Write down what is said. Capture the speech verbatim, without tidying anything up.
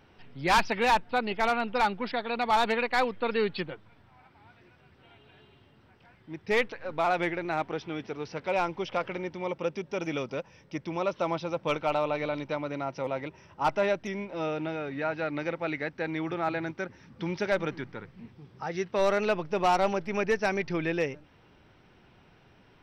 या सगळ्या आजच्या निकालानंतर अंकुश काकडेंना बाळा भेगडे काय उत्तर देऊ इच्छितात? मी थेट बाळा भेगडेंना हा प्रश्न विचारतो. सकाळी अंकुश काकडेंनी तुम्हाला प्रत्युत्तर दिलं होतं की तुम्हालाच तमाशाचा फळ काढावा लागेल आणि त्यामध्ये नाचावं लागेल. आता या तीन या ज्या नगरपालिका आहेत त्या निवडून आल्यानंतर तुमचं काय प्रत्युत्तर आहे? अजित पवारांना फक्त बारामतीमध्येच आम्ही ठेवलेलं आहे.